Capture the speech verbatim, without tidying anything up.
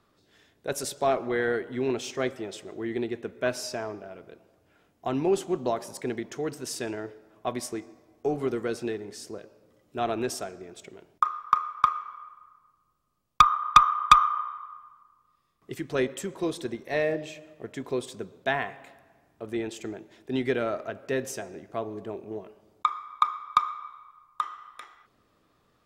That's a spot where you want to strike the instrument, where you're going to get the best sound out of it. On most wood blocks, it's going to be towards the center, obviously over the resonating slit, not on this side of the instrument. If you play too close to the edge or too close to the back of the instrument, then you get a, a dead sound that you probably don't want.